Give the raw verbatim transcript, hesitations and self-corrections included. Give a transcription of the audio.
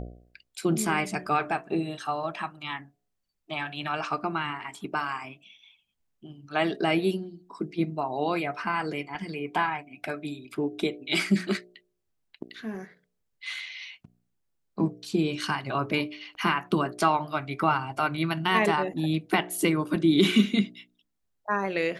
ทุนอืทรายสกอตแบบเออมเขาทำงานแนวนี้เนาะแล้วเขาก็มาอธิบายอืมแล้วแล้วยิ่งคุณพิมพ์บอกโอ้อย่าพลาดเลยนะทะเลใต้เนี่ยกระบี่ภูเก็ตเนี่ย ค่ะโอเคค่ะเดี๋ยวออยไปหาตั๋วจองก่อนดีกว่าตอนนี้มันน่าจะได้เลยมีค่ะแฟลชเซลล์พอดี ได้เลย